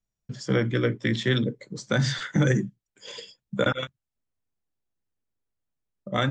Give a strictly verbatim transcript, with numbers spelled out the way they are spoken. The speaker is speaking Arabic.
في سنة تجيلك تشيلك استنى. ده أنا